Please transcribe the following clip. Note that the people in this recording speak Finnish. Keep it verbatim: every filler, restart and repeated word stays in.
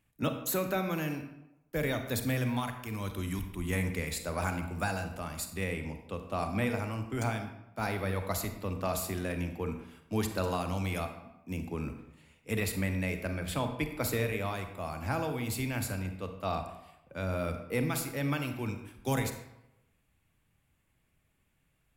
No se on tämmöinen periaatteessa meille markkinoitu juttu Jenkeistä, vähän niin kuin Valentine's Day, mutta tota, meillähän on pyhäinpäivä, joka sitten on taas silleen niin kuin muistellaan omia niin kuin edesmenneitämme. Se on pikkasen eri aikaan. Halloween sinänsä, niin tota, ö, en mä, en mä niin kuin korista